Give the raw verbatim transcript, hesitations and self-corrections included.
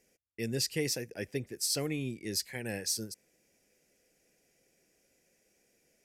in this case, I, I think that Sony is kind of, since